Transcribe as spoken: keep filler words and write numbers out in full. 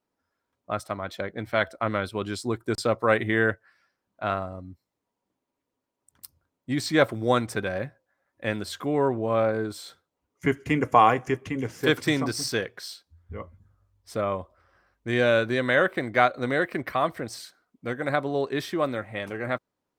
Last time I checked. In fact, I might as well just look this up right here. Um, U C F won today, and the score was fifteen to five, fifteen to six. fifteen to six. Yep. So the uh, the American got the American Conference, they're going to have a little issue on their hand. They're going to have